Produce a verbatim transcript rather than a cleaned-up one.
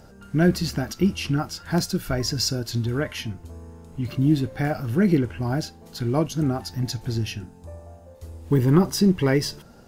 Notice that each nut has to face a certain direction. You can use a pair of regular pliers to lodge the nut into position. With the nuts in place,